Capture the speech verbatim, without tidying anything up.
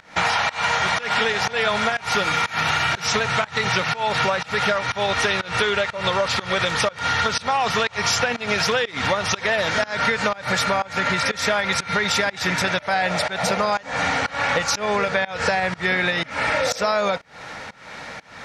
Particularly as Leon Madsen slipped back into fourth place, pick out fourteen, and Dudek on the rostrum with him. So for Zmarzlik extending his lead once again. Yeah, good night for Zmarzlik. He's just showing his appreciation to the fans. But tonight, it's all about Dan Bewley. So